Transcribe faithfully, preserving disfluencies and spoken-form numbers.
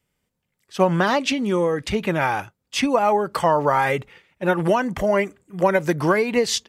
So imagine you're taking a two-hour car ride, and at one point, one of the greatest